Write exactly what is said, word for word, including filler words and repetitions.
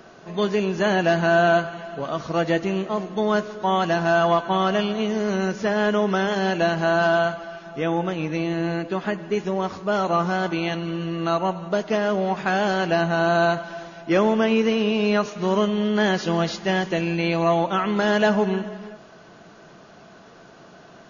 زلزالها وأخرجت الأرض أثقالها وقال الإنسان ما لها يومئذ تحدث أخبارها بأن ربك أوحى لها يومئذ يصدر الناس أشتاتا ليروا أعمالهم